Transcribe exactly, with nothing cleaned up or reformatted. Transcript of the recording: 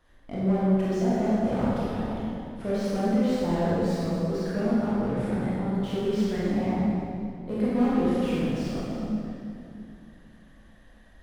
and one which was evidently occupied, for a slender spiral of smoke was curling upward from it on the chilly spring air. It could not be a fisherman's dwelling.